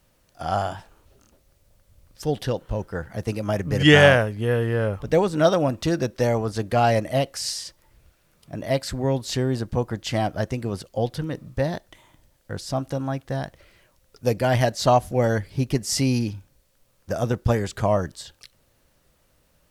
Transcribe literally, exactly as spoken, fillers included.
Uh, Full Tilt Poker. I think it might have been yeah, about. Yeah, yeah, yeah. But there was another one, too, that there was a guy, an ex, an ex-World Series of Poker champ. I think it was Ultimate Bet or something like that. The guy had software. He could see the other player's cards.